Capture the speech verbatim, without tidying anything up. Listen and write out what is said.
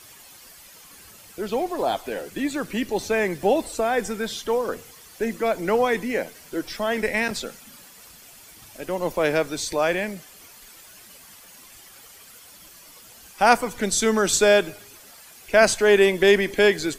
There's overlap there. These are people saying both sides of this story. They've got no idea. They're trying to answer. I don't know if I have this slide in. Half of consumers said castrating baby pigs is